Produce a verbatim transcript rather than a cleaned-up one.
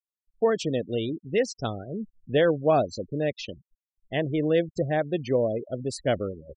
Fortunately, this time, there was a connection, and he lived to have the joy of discovering it.